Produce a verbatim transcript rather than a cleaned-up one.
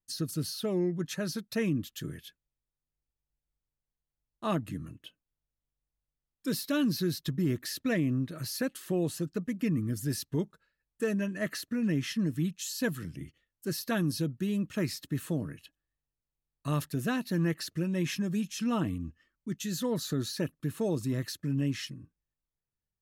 of the soul which has attained to it. Argument. The stanzas to be explained are set forth at the beginning of this book, then an explanation of each severally, the stanza being placed before it. After that, an explanation of each line, which is also set before the explanation.